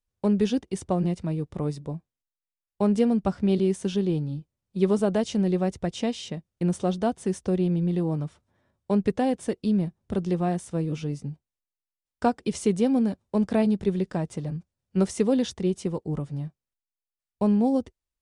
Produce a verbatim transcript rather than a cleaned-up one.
Он бежит исполнять мою просьбу. Он демон похмелья и сожалений. Его задача наливать почаще и наслаждаться историями миллионов. Он питается ими, продлевая свою жизнь. Как и все демоны, он крайне привлекателен, но всего лишь третьего уровня. Он молод